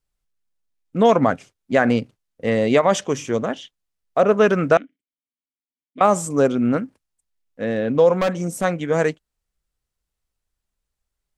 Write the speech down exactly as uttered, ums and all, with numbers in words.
normal. Yani e, yavaş koşuyorlar. Aralarında bazılarının e, normal insan gibi hareket